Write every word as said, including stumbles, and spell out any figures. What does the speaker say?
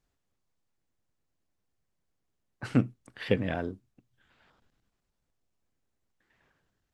Genial.